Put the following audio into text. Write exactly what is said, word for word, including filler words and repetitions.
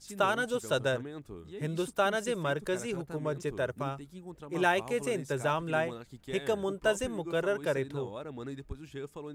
पाकिस्तान जो सदर हिंदुस्तान जे मर्कज़ी हुकूमत जे तरफ़ां इलाइक़े जे इंतिज़ाम लाइ हिक मुंतज़िम मुक़ररु करे थो।